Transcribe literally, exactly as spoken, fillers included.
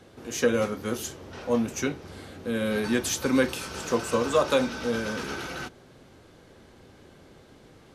şeyleridir. Onun için e, yetiştirmek çok zor. Zaten e,